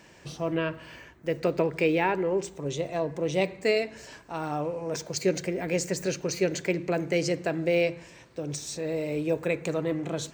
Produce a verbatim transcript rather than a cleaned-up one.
Sona de tot el que hi ha, no? Els proje el projecte, eh, les qüestions que, aquestes tres qüestions que ell planteja també, doncs, eh, jo crec que donem resposta.